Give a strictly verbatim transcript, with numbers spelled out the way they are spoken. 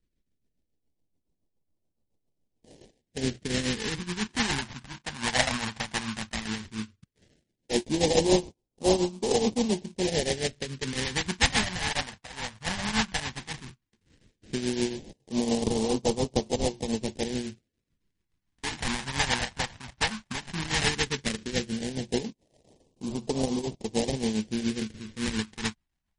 Este, es ridículo llegar a marcar un papel así. Aquí de gallo, pues, eso no se puede agarrar bastante medio. De que puede ganar la batalla. No, no, parece que sí. Sí, como revuelta, ¿no? ¿Te acuerdas cuando sacaron? Yo tengo amigos que jugaron y sí dicen que es una locura.